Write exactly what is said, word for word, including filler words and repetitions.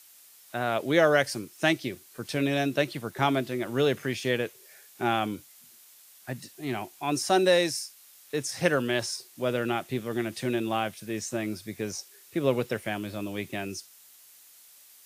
Uh, We Are Wrexham, thank you for tuning in. Thank you for commenting. I really appreciate it. Um, I, you know, on Sundays, it's hit or miss whether or not people are going to tune in live to these things because people are with their families on the weekends.